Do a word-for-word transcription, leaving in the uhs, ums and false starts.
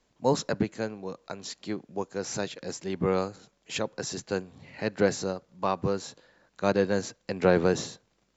most applicant were unskilled workers such as labourers shop assistant hairdresser barbers gardeners and drivers